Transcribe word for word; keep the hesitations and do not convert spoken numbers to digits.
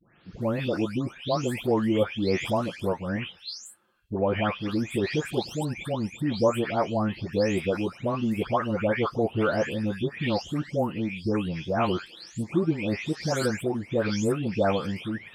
plan that would boost funding for U S D A climate programs. The White House released a fiscal twenty twenty-two budget outline today that would fund the Department of Agriculture at an additional three point eight billion dollars, including a six hundred forty-seven million dollars increase